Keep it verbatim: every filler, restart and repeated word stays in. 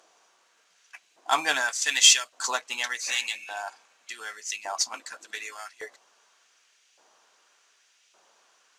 I'm going to finish up collecting everything and uh, do everything else. I'm going to cut the video out here.